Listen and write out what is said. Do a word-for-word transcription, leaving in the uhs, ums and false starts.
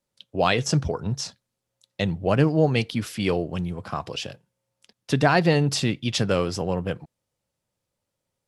why it's important, and what it will make you feel when you accomplish it. To dive into each of those a little bit more,